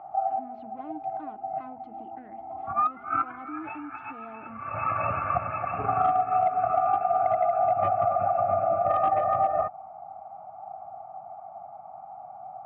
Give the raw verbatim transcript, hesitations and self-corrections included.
comes right up out of the earth, with body and tail and